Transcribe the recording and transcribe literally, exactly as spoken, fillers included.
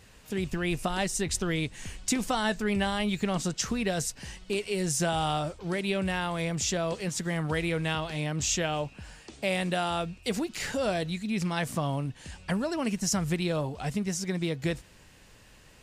three three, five six three, two five three nine. You can also tweet us. It is uh, Radio Now A M Show, Instagram Radio Now A M Show. And uh, if we could, you could use my phone. I really want to get this on video. I think this is going to be a good